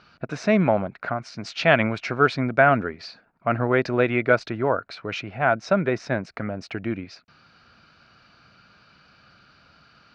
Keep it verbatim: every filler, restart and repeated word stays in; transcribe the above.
At the same moment, Constance Channing was traversing the Boundaries, on her way to Lady Augusta York's, where she had, some days since, commenced her duties.